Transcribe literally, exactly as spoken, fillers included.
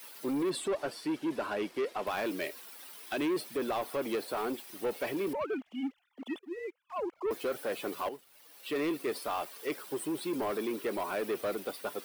उन्नीस सौ अस्सी की दहाई के अवाइल में अनीस डिलाफर येसांज वो पहली मॉडल की कोचर फैशन हाउस शनेल के साथ एक खुसूसी मॉडलिंग के मुआहदे पर दस्तखत